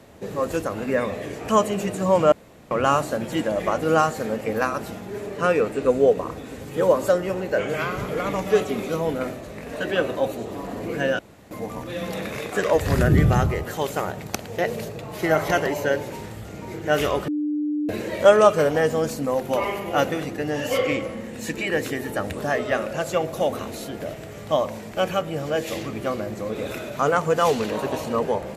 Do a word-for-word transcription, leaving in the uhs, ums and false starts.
哦，就长这个样了。套进去之后呢，有拉绳，记得把这个拉绳呢给拉紧，它有这个握把，你往上用力的拉，拉到最紧之后呢，这边有个 off， 看一下 off 好，这个 off 呢，你把它给靠上来，哎，听到咔的一声，那就 OK。那 Rock 的那双 Snowboard 啊，对不起，跟那是 Ski，Ski 的鞋子长不太一样，它是用扣卡式的，哦，那它平常在走会比较难走一点。好，那回到我们的这个 Snowboard。